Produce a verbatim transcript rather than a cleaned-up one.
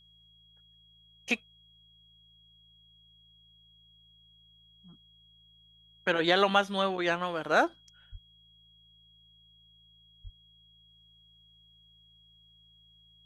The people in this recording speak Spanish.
¿Qué? Pero ya lo más nuevo ya no, ¿verdad?